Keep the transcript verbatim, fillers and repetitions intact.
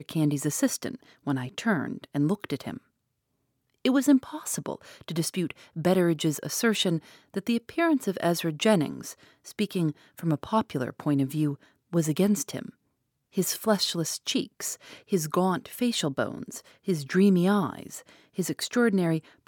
Candy's assistant when I turned and looked at him. It was impossible to dispute Betteridge's assertion that the appearance of Ezra Jennings, speaking from a popular point of view, was against him. His fleshless cheeks, his gaunt facial bones, his dreamy eyes, his extraordinary